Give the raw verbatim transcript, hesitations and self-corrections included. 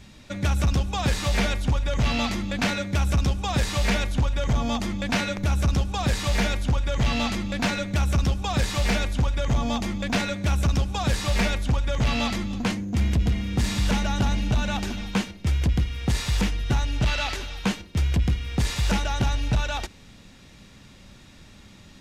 Casa no bairro, that's with the rama. Engale casa no bairro, that's with the rama. Engale casa no bairro, that's with the rama. Engale casa no bairro, that's with the rama. Engale casa no bairro, that's with the rama. Da da da da.